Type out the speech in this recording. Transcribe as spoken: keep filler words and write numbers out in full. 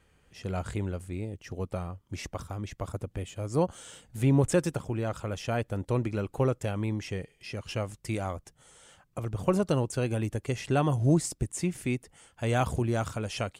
של האחים לוי, את שורות המשפחה, משפחת הפשע הזו, והיא מוצאת את החוליה החלשה, את אנטון, בגלל כל הטעמים ש, שעכשיו תיארת. אבל בכל זאת אני רוצה רגע להתעקש למה הוא ספציפית היה החוליה החלשה, כי